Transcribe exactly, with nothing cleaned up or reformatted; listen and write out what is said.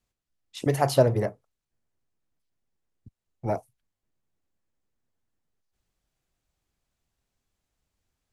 مش مدحت شلبي، لا. لا.